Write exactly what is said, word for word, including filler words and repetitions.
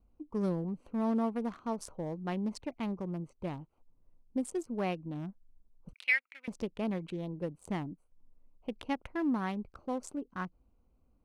gloom thrown over the household by Mister Engelman's death, Missus Wagner, with characteristic energy and good sense, had kept her mind closely occupied